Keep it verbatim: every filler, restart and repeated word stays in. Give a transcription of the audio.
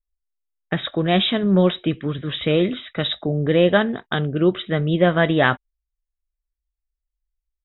Es coneixen molts tipus d'ocells que es congreguen en grups de mida variable.